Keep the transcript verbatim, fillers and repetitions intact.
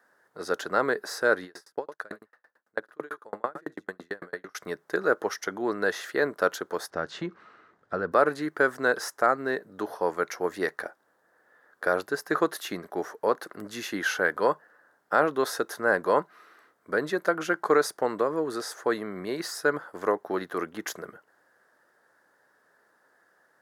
Zaczynamy serię spotkań, na których omawiać będziemy już nie tyle poszczególne święta czy postaci, ale bardziej pewne stany duchowe człowieka. Każdy z tych odcinków od dzisiejszego aż do setnego będzie także korespondował ze swoim miejscem w roku liturgicznym.